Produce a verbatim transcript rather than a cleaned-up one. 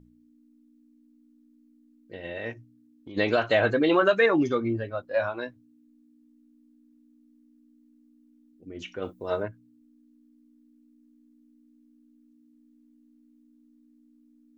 É. E na Inglaterra também ele manda bem alguns joguinhos da Inglaterra, né? O meio de campo lá, né?